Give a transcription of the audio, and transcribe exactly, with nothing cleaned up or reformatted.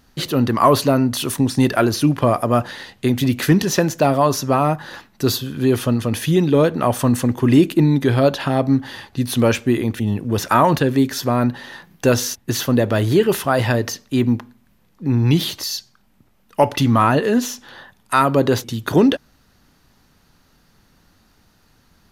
und im Ausland funktioniert alles super, aber irgendwie die Quintessenz daraus war, dass wir von, von vielen Leuten, auch von, von KollegInnen gehört haben, die zum Beispiel irgendwie in den U S A unterwegs waren, dass es von der Barrierefreiheit eben nicht optimal ist, aber dass die Grund